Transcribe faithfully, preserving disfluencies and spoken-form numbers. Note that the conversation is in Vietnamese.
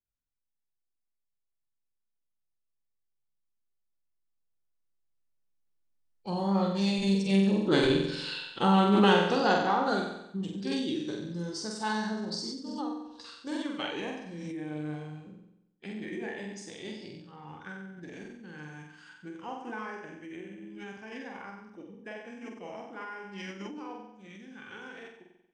Ồ, nghe nghe thú vị. Ờ, nhưng mà tức là đó là những cái dự định, ờ, xa xa hơn một xíu, đúng hông? Nếu như vậy á thì, ờ, em nghĩ là em sẽ hẹn hò anh để mà mình offline, tại vì em, a, thấy là anh cũng đang có nhu cầu offline nhiều, đúng hông? Thì á hả, em cũng